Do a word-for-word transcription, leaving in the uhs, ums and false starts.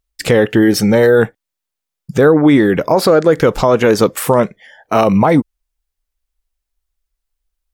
characters, and they're they're weird. Also, I'd like to apologize up front. Uh, my